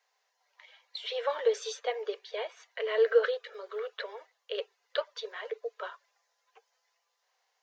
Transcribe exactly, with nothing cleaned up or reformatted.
Suivant le système des pièces, l'algorithme glouton est optimal ou pas.